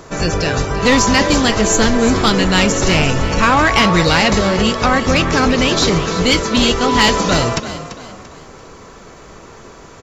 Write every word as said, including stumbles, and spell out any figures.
System. There's nothing like a sunroof on a nice day. Power and reliability are a great combination. This vehicle has both.